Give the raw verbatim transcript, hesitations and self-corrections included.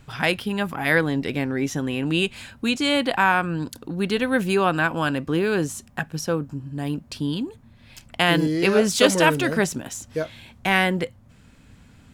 High King of Ireland again recently, and we we did um we did a review on that one. I believe it was episode nineteen, and yeah, it was just after Christmas. Yep. And